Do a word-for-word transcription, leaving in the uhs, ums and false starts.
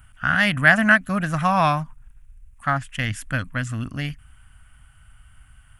I'd rather not go to the hall. Crossjay spoke resolutely.